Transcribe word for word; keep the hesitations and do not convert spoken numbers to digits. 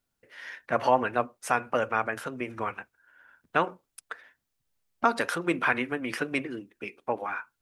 แต่พอเหมือนกับซันเปิดมาเป็นเครื่องบินก่อนอะแล้วนอกจากเครื่องบินพาณิชย์มันมีเครื่องบินอื่นอีกเปล่าวะ